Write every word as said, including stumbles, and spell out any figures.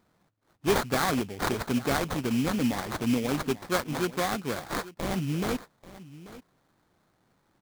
This valuable system guides you to minimize the noise that threatens your progress and make